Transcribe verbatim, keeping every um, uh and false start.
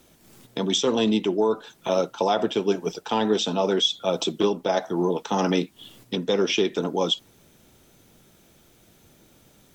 And we certainly need to work uh, collaboratively with the Congress and others uh, to build back the rural economy in better shape than it was.